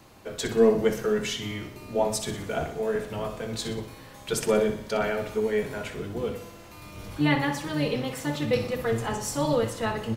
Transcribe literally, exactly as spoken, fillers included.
to grow with her if she wants to do that, or if not, then to just let it die out the way it naturally would. Yeah, and that's really, it makes such a big difference as a soloist to have a